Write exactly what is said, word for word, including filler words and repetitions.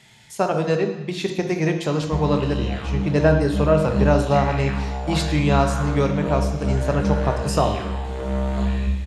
Sana önerim bir şirkete girip çalışmak olabilir yani. Çünkü neden diye sorarsan biraz daha, hani, iş dünyasını görmek aslında insana çok katkı sağlıyor.